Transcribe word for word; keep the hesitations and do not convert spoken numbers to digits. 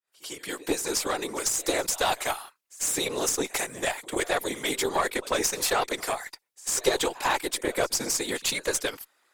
Keep your business running with Stamps dot com. Seamlessly connect with every major marketplace and shopping cart. Schedule package pickups and see your cheapest and